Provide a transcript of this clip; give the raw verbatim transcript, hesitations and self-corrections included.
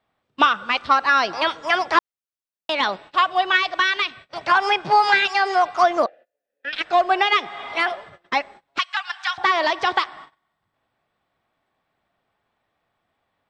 mà mày thọt ơi nhom nhom thọt rồi thọt mùi mai của ba này thọt mùi pua mai nhom nó coi nữa à con mùi nói này nhom hay con mình cho ta là lấy cho ta